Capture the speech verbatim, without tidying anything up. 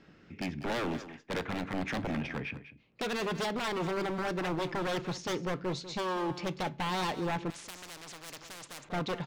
these blows that are coming from the Trump administration. Governor, the deadline is a little more than a week away for state workers to take that buyout. You offered some of them as a way to close that budget